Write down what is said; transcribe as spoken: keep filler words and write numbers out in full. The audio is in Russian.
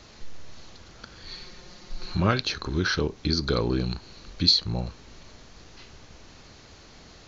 мальчик вышел из голым письмо